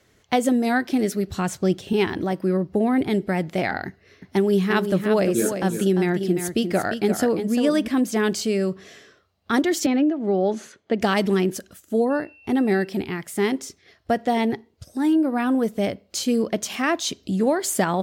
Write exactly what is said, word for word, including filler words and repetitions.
as American as we possibly can. Like, we were born and bred there, and we have, and we the, have voice the voice of the American, of the American speaker. speaker. And so it and really so comes down to understanding the rules, the guidelines for an American accent, but then playing around with it to attach yourself